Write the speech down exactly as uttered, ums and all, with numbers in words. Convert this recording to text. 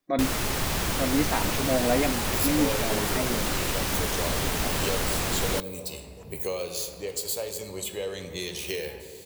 ตอนตอนนี้สามชั่วโมงแล้วยังไม่มีอะไรให้เลย Solemnity, because the exercise in which we are engaged here